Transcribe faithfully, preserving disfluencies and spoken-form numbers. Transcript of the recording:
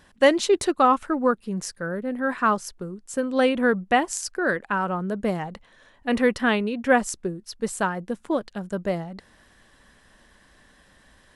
Then she took off her working skirt and her house boots and laid her best skirt out on the bed, and her tiny dress boots beside the foot of the bed.